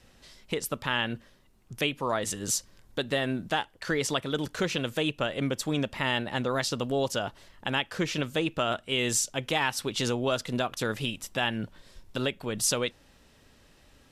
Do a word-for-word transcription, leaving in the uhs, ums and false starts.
hits the pan, vaporizes, but then that creates like a little cushion of vapor in between the pan and the rest of the water, and that cushion of vapor is a gas which is a worse conductor of heat than the liquid, so it